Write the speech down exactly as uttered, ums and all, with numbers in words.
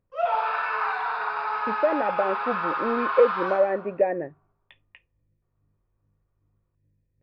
Pita na banku bụ nri eji mara ndị Ghana.